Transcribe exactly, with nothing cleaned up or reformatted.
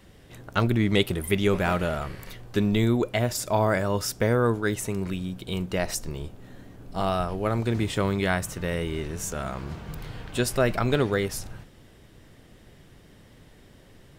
I'm going to be making a video about um, the new S R L Sparrow Racing League in Destiny. Uh, what I'm going to be showing you guys today is um, just like I'm going to race